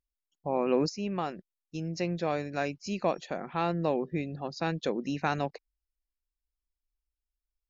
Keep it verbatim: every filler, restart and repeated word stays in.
何老師問現正在荔枝角長坑路勸學生早啲返屋企